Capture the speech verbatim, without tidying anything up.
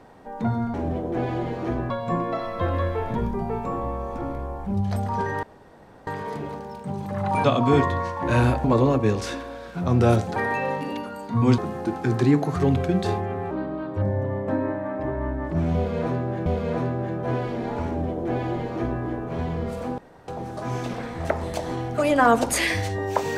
Dat gebeurt. Uh, Madonna-beeld. Aan dat... Het driehoekig ronde punt. Goedenavond.